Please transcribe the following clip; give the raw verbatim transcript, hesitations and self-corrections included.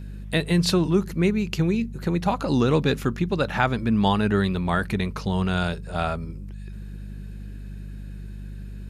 And, and so, Luke, maybe can we can we talk a little bit for people that haven't been monitoring the market in Kelowna? Um,